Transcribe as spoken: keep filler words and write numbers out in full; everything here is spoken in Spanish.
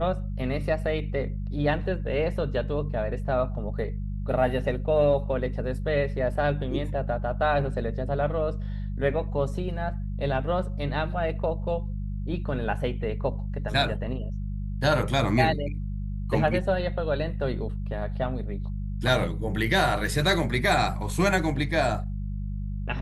en ese aceite y antes de eso ya tuvo que haber estado como que rayas el coco, le echas especias, sal, pimienta, ta, ta, ta, eso se le echas al arroz, luego cocinas el arroz en agua de coco y con el aceite de coco que también claro, ya tenías. Claro, claro, mira. Dejas eso ahí a fuego lento y uff, queda, queda muy rico. Claro, complicada, receta complicada, o suena complicada.